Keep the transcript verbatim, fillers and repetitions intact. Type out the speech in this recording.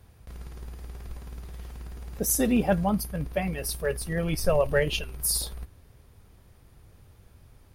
The city had once been famous for its yearly celebrations.